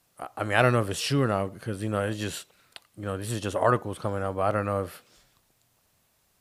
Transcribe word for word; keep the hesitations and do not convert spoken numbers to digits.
I mean, I don't know if it's true or not because you know it's just, you know, this is just articles coming out, but I don't know if